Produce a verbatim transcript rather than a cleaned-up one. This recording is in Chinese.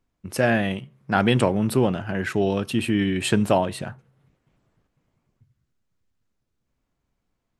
你在哪边找工作呢？还是说继续深造一下？